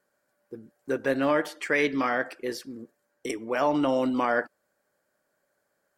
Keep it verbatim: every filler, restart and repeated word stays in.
The, the Benoit trademark is a well-known mark.